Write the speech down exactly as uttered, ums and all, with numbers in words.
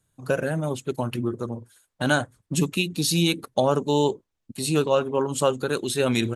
कर रहा है मैं उस पर कंट्रीब्यूट करूँ, है ना। जो कि किसी एक और को, किसी एक और की प्रॉब्लम सॉल्व करे, उसे अमीर